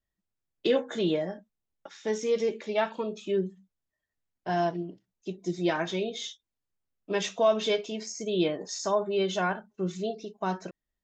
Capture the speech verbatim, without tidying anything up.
eu queria fazer, criar conteúdo um, tipo de viagens, mas que o objetivo seria só viajar por vinte e quatro